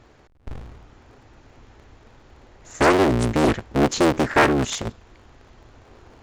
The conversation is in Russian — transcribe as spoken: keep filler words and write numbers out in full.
салют сбер очень ты хороший